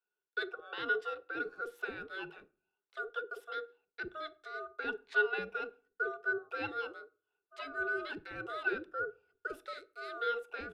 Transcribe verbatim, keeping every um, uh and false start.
ایک مینیجر بڑے غصے آ گیا تھا کیونکہ اس نے اپنی ٹیم پر چلنے پر ان کو گالیاں دی جب انہوں نے آدھی رات کو اس کے ای میلز کا